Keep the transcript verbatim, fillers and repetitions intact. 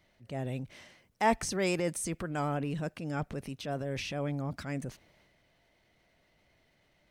getting X-rated, super naughty, hooking up with each other, showing all kinds of